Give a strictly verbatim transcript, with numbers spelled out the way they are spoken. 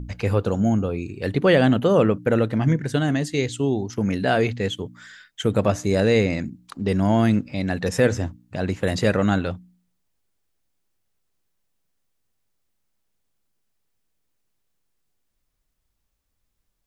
es que es otro mundo y el tipo ya ganó todo, lo- pero lo que más me impresiona de Messi es su, su humildad, ¿viste? Su, su capacidad de, de no en- enaltecerse, a diferencia de Ronaldo.